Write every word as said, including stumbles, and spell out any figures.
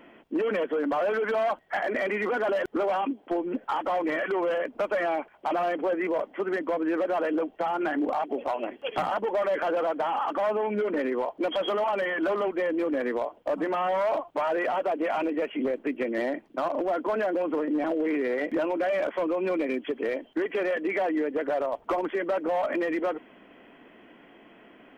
မြို့နယ်ဆိုရင်ဘာပဲပြောပြော N D D ဘက်ကလည်းလောက်အောင်ပုံအားကောင်းတယ်လို့ပဲသက်ဆိုင်ရာအာဏာပိုင်ဖွဲ့စည်းပေါ့သူတို့ကော်မတီဘက်ကလည်းလောက်ထားနိုင်မှုအားပိုကောင်းတယ်အားပိုကောင်းတဲ့ခါကျတော့ဒါအကောင်းဆုံးမြို့နယ်တွေပေါ့နှစ်ဖက်စလုံးကလည်းလှုပ်လှုပ်တဲ့မြို့နယ်တွေပေါ့ဒီမှာရောဘာတွေအားသာချက်အားနည်းချက်ရှိလဲသိချင်တယ်နော်ဥပမာကွန်ကြံကုန်းဆိုရင်ရန်ဝေးတယ်ရန်ကုန်တိုင်းရဲ့အဆုံးဆုံးမြို့နယ်တွေဖြစ်တယ်ရွေးချယ်တဲ့အဓိကရည်ရွယ်ချက်ကတော့ကော်မရှင်ဘက်က N D D ဘက်